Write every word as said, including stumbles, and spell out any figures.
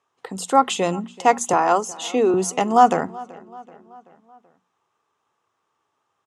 construction, textiles, shoes, and leather.